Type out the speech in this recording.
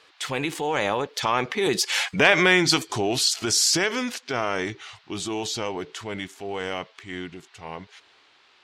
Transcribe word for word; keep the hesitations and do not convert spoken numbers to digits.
twenty-four hour time periods. That means, of course, the seventh day was also a twenty-four hour period of time.